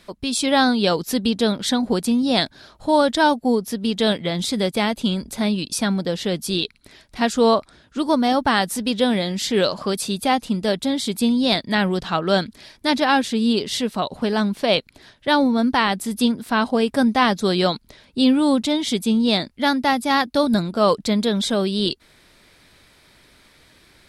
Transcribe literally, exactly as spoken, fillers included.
必须让有自闭症生活经验或照顾自闭症人士的家庭参与项目的设计。他说，如果没有把自闭症人士和其家庭的真实经验纳入讨论，那这二十亿是否会浪费？让我们把资金发挥更大作用，引入真实经验，让大家都能够真正受益。